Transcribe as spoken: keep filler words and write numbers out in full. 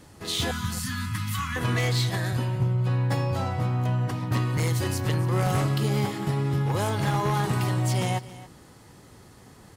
Chosen for a mission, and if it's been broken, well, no one can tell.